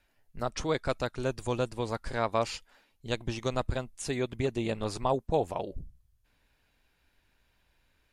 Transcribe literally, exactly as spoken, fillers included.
Na człeka tak ledwo, ledwo zakrawasz, jakbyś go naprędce i od biedy jeno zmałpował.